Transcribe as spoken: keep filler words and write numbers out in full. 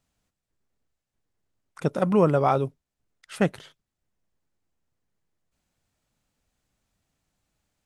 كانت قبله ولا بعده؟ مش فاكر.